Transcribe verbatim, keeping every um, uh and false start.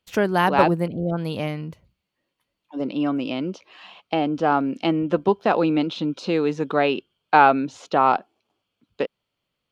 Astrolabe, but with an E on the end. With an E on the end. And um, and the book that we mentioned too is a great um, start. But